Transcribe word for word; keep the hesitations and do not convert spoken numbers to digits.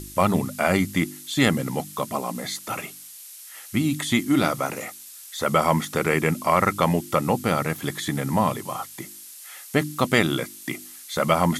Panun äiti, siemenmokkapalamestari. Viiksi Yläväre, säbähamstereiden arka, mutta nopea refleksinen maalivahti. Pekka Pelletti, säbähamstereiden